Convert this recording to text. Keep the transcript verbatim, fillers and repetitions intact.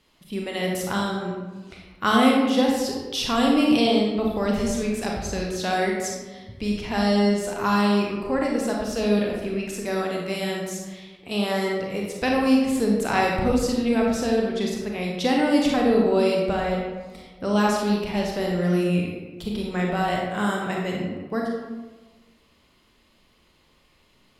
a few minutes. Um, I'm just chiming in before this week's episode starts because I recorded this episode a few weeks ago in advance, and it's been a week since I posted a new episode, which is something I generally try to avoid, but the last week has been really kicking my butt. Um, I've been working